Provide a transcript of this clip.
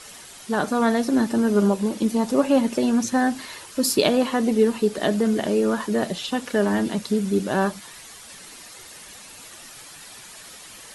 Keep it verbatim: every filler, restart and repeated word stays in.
لا طبعا لازم نهتم بالمضمون. انت هتروحي هتلاقي مثلا، بصي اي حد بيروح يتقدم لاي واحدة الشكل العام اكيد بيبقى